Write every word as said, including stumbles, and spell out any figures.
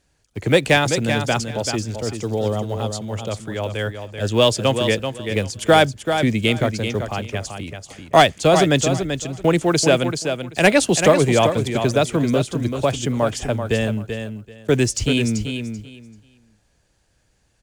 the CommitCast, and then as basketball season starts to roll around, we'll have some more stuff for y'all there as well. So don't forget, again, subscribe to the Gamecock Central podcast feed. All right, so as I mentioned, twenty-four to seven, and I guess we'll start with the offense because that's where most of the question marks have been for this team